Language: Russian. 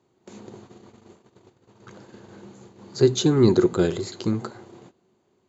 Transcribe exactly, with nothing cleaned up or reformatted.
зачем мне другая лезгинка